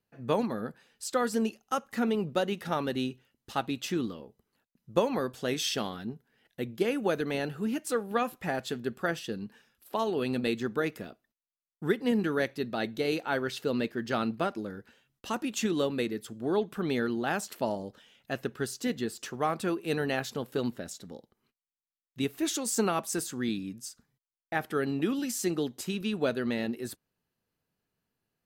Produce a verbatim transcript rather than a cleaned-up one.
Bomer stars in the upcoming buddy comedy Papi Chulo. Bomer plays Sean, a gay weatherman who hits a rough patch of depression following a major breakup. Written and directed by gay Irish filmmaker John Butler, Papi Chulo made its world premiere last fall at the prestigious Toronto International Film Festival. The official synopsis reads, after a newly single T V weatherman is